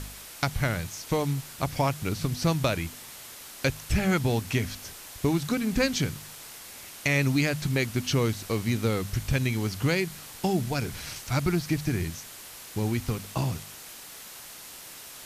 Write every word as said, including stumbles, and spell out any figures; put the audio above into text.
our parents, from our partners, from somebody. A terrible gift, but with good intention. And we had to make the choice of either pretending it was great, oh, what a fabulous gift it is. Well, we thought, oh,